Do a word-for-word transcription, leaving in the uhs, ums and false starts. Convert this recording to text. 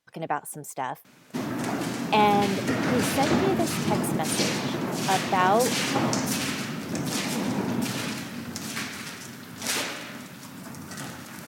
talking about some stuff. And he sent me this text message about